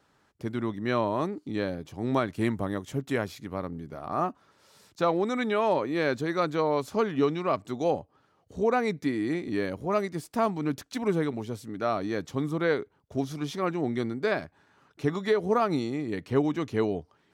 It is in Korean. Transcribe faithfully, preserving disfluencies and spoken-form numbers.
되도록이면 예 정말 개인 방역 철저히 하시기 바랍니다. 자 오늘은요 예 저희가 저 설 연휴를 앞두고 호랑이띠 예 호랑이띠 스타 한 분을 특집으로 저희가 모셨습니다. 예 전설의 고수를 시간을 좀 옮겼는데 개그계 호랑이 예 개호죠 개호